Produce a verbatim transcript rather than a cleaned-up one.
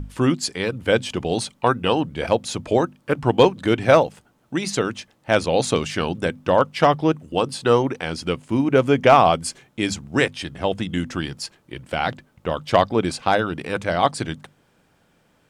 Fruits and vegetables are known to help support and promote good health. Research has also shown that dark chocolate, once known as the food of the gods, is rich in healthy nutrients. In fact, dark chocolate is higher in antioxidant